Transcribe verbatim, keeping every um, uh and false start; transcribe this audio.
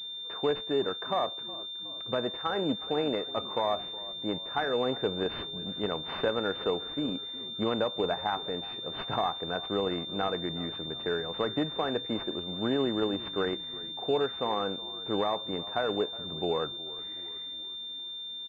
twisted or cupped, by the time you plane it across the entire length of this, you know, seven or so feet, you end up with a half inch of stock, and that's really not a good use of material. So I did find a piece that was really, really straight, quarter sawn throughout the entire width of the board.